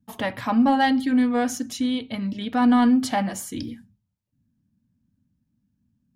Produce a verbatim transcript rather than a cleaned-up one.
auf der Cumberland University in Lebanon, Tennessee.